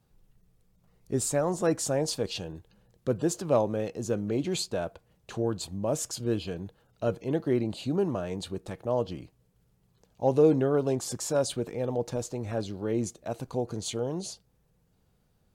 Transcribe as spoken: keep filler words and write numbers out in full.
It sounds like science fiction, but this development is a major step towards Musk's vision of integrating human minds with technology. Although Neuralink's success with animal testing has raised ethical concerns,